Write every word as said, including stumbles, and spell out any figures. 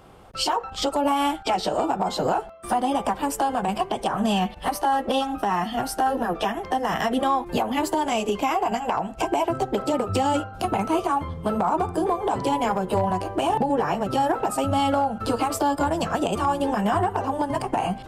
Sóc, sô-cô-la, trà sữa và bò sữa. Và đây là cặp hamster mà bạn khách đã chọn nè. Hamster đen và hamster màu trắng tên là albino. Dòng hamster này thì khá là năng động, các bé rất thích được chơi đồ chơi. Các bạn thấy không, mình bỏ bất cứ món đồ chơi nào vào chuồng là các bé bu lại và chơi rất là say mê luôn. Chuột hamster coi nó nhỏ vậy thôi nhưng mà nó rất là thông minh đó các bạn.